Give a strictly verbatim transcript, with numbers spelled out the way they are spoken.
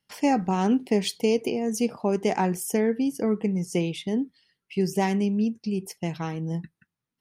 Dachverband versteht er sich heute als Service Organisation für seine Mitgliedsvereine.